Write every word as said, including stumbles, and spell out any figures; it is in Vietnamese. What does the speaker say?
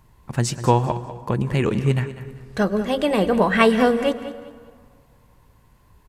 Francisco họ có những thay đổi như thế nào? Trời, con thấy cái này có bộ hay hơn cái